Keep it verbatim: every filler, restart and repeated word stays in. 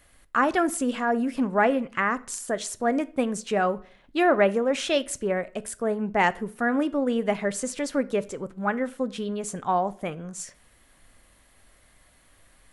I don't see how you can write and act such splendid things, Joe. You're a regular Shakespeare, exclaimed Beth, who firmly believed that her sisters were gifted with wonderful genius in all things.